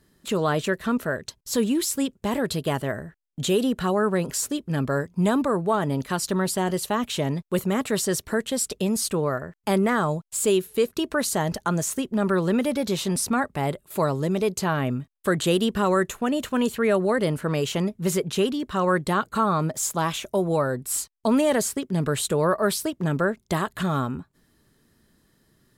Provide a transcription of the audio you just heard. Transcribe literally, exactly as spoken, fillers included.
Visualize your comfort so you sleep better together. J D Power ranks Sleep Number number one in customer satisfaction with mattresses purchased in-store. And now, save fifty percent on the Sleep Number Limited Edition Smart Bed for a limited time. For J D Power twenty twenty-three award information, visit j d power dot com slash awards. Only at a Sleep Number store or sleep number dot com.